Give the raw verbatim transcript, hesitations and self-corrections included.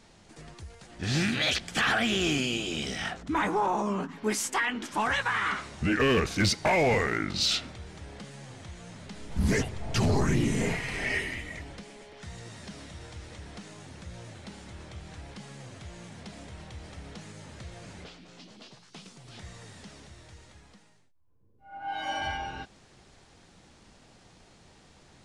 Victory! My wall will stand forever! The Earth is ours! Victory!